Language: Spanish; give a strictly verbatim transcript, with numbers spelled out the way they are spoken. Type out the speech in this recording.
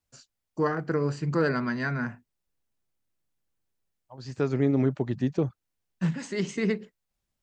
cuatro o cinco de la mañana. Vamos, si estás durmiendo muy poquitito. Sí, sí.